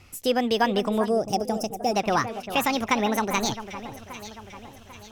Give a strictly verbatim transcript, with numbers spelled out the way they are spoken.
스티븐 비건 미 국무부 대북정책 특별대표와 최선희 북한 외무성 부상이